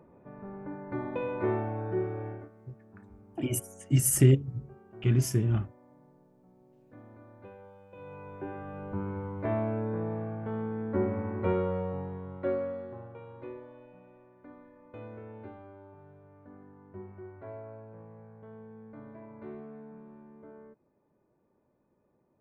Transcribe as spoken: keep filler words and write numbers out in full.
E, e C, aquele C, ó.